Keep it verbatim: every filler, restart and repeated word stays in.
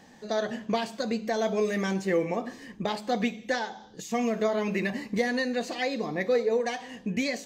तर वास्तविकतालाई बोल्ने मान्छे हो म, वास्तविकतासँग डराउँदिन। ज्ञानेन्द्र साई भनेको एउटा देश